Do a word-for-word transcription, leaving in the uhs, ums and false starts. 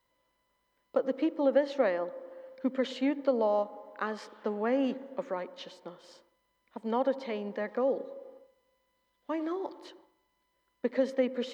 But the people of Israel, who pursued the law as the way of righteousness, have not attained their goal. Why not? Because they pursued